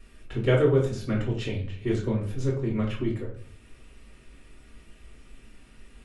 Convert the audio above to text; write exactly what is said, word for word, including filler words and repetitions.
Together with his mental change, he is grown physically much weaker.